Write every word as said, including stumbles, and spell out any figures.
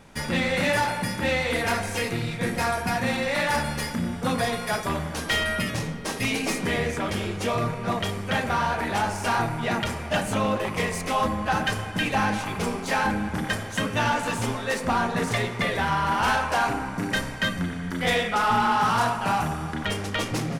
Nera, nera, sei diventata nera come il carbone, distesa ogni giorno tra il mare e la sabbia, dal sole che scotta ti lasci bruciare, sul naso e sulle spalle sei pelata, che matta.